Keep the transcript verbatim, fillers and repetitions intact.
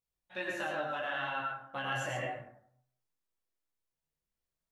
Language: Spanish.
pensado para, para hacer?